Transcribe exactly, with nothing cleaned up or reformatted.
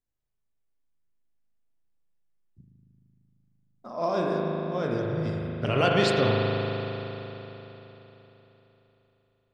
Ay, Dios, ay, Dios mío. ¿Pero lo has visto?